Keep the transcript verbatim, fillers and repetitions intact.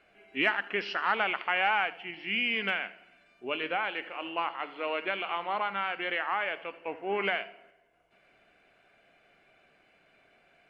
يعكس على الحياة زينة. ولذلك الله عز وجل أمرنا برعاية الطفولة.